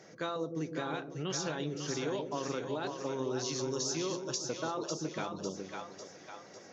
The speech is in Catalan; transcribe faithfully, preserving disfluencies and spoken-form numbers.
cal aplicar no serà inferior al reglat o la legislació estatal aplicable.